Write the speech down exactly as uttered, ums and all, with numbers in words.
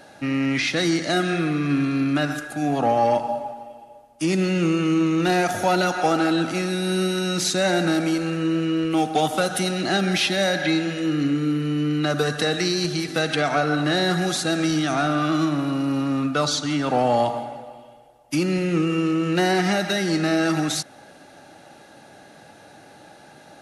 شيئا مذكورا إنا خلقنا الإنسان من نطفة أمشاج نبتليه فجعلناه سميعا بصيرا إنا هديناه